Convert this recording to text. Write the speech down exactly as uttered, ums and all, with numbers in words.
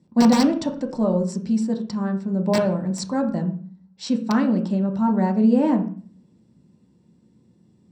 When Dinah took the clothes a piece at a time from the boiler and scrubbed them, she finally came upon Raggedy Ann.